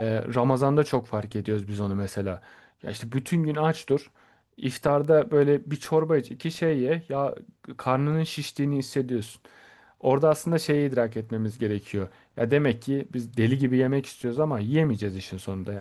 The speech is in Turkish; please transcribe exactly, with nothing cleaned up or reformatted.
Ee, Ramazan'da çok fark ediyoruz biz onu mesela. Ya işte bütün gün aç dur. İftarda böyle bir çorba iç, iki şey ye. Ya karnının şiştiğini hissediyorsun. Orada aslında şeyi idrak etmemiz gerekiyor. Ya demek ki biz deli gibi yemek istiyoruz ama yiyemeyeceğiz işin sonunda.